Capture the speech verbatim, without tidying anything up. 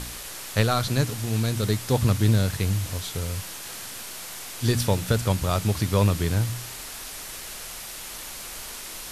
Helaas net op het moment dat ik toch naar binnen ging als uh, lid van Vetkampraad, mocht ik wel naar binnen.